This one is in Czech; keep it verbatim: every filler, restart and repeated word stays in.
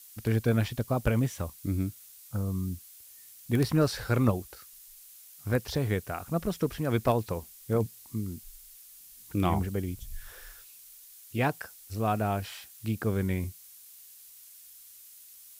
protože to je naše taková premisa. Mm-hmm. Um, kdybys měl shrnout ve třech větách, naprosto upřímně a vypal to, jo, no. Může být víc. Jak zvládáš geekoviny